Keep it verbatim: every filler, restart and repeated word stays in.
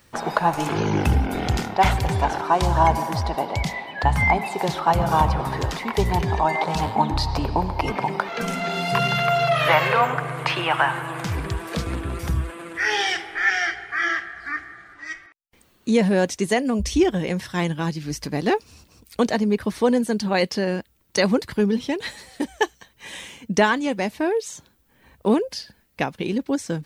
Das U K W. Das ist das freie Radio Wüstewelle. Das einzige freie Radio für Tübingen, Reutlingen und die Umgebung. Sendung Tiere. Ihr hört die Sendung Tiere im freien Radio Wüstewelle. Und an den Mikrofonen sind heute der Hund Krümelchen, Daniel Beffers und Gabriele Busse.